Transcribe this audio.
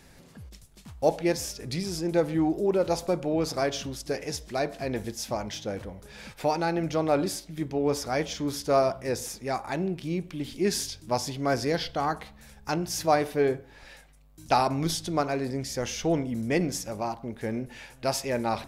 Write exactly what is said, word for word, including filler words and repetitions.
Ob jetzt dieses Interview oder das bei Boris Reitschuster, es bleibt eine Witzveranstaltung. Vor allem einem Journalisten wie Boris Reitschuster es ja angeblich ist, was ich mal sehr stark anzweifle. Da müsste man allerdings ja schon immens erwarten können, dass er nach